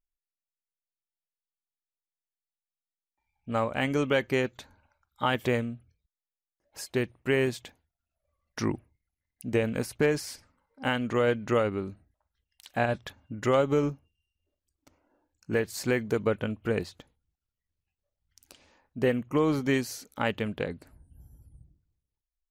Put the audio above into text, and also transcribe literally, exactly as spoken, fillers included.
Now angle bracket item state pressed true. Then space Android drawable. At drawable, let's select the button pressed. Then close this item tag.